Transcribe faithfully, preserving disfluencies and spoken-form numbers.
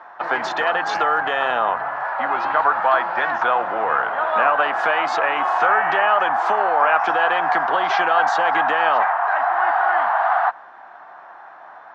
Instead, it's third down. He was covered by Denzel Ward. Now they face a third down and four after that incompletion on second down.